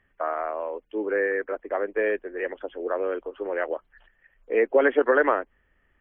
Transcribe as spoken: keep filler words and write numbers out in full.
hasta octubre prácticamente tendríamos asegurado el consumo de agua. Eh, ¿Cuál es el problema?